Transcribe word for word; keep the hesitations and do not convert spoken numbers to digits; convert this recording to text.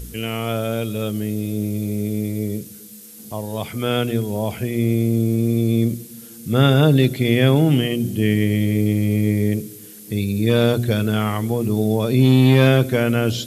العالمين الرحمن الرحيم مالك يوم الدين إياك نعبد وإياك نستعين